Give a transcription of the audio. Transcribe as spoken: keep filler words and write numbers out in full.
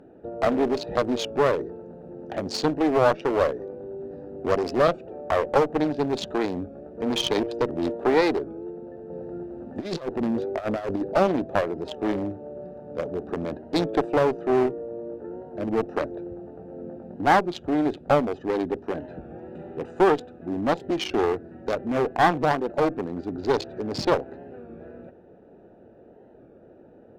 under this heavy spray and simply wash away. What is left are openings in the screen in the shapes that we've created. These openings are now the only part of the screen that will permit ink to flow through and will print. Now the screen is almost ready to print, but first we must be sure that no unbonded openings exist in the silk.